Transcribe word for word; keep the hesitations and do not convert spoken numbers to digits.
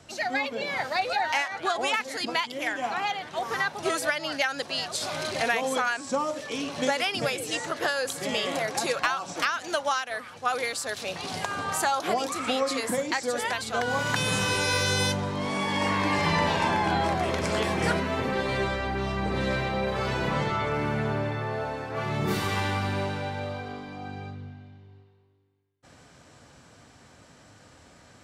Sure, right here, right here. Uh, well, we actually met here. Go ahead and open up a little. He was running down the beach, and I saw him. But anyways, he proposed to me here too, out out in the water while we were surfing. So Huntington Beach is extra special.